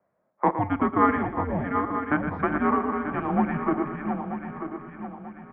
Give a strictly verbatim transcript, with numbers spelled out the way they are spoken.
hakkunde Dakar e Fissira hedde Sandiara ene woni Fagafino